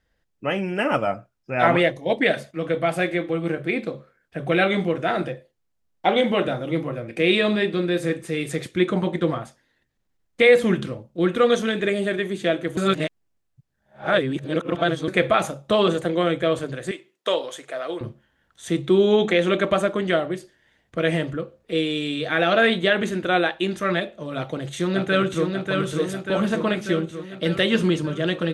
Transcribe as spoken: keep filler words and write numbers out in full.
No hay nada. O sea, Había copias. Lo que pasa es que, vuelvo y repito, recuerda algo importante. Algo importante, algo importante. Que ahí es donde, donde se, se, se explica un poquito más. ¿Qué es Ultron? Ultron es una inteligencia artificial que fue... Ay, ¿qué pasa? Todos están conectados entre sí. Todos y cada uno. Si tú, que es lo que pasa con Jarvis, por ejemplo, eh, a la hora de Jarvis entrar a la intranet o la conexión la entre Ultron, entre Ultron, entre Ultron, entre esa conexión, entre ellos mismos ya no hay conexión.